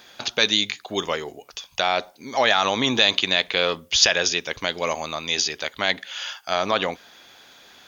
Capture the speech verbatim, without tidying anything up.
pedig kurva jó volt. Tehát ajánlom mindenkinek, szerezzétek meg valahonnan, nézzétek meg. Nagyon